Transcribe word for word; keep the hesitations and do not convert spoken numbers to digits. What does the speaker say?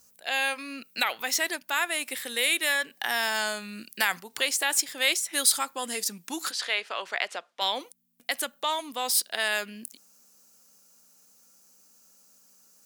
Um, nou, wij zijn een paar weken geleden um, naar een boekpresentatie geweest. Wil Schakman heeft een boek geschreven over Etta Palm. Etta Palm was... Um,